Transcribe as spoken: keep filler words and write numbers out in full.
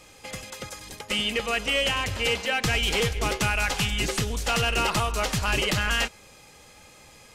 तीन बजे आके जगई है पता रखी सूतल रहब खरिहान।